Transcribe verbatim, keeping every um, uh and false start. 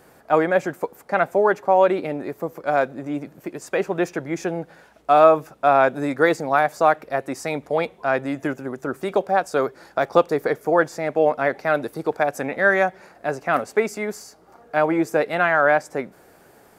Uh, we measured f kind of forage quality and uh, the spatial distribution of uh, the grazing livestock at the same point uh, through, through, through fecal pats. So I clipped a, a forage sample, I counted the fecal pats in an area as a count of space use. Uh, we used the N I R S to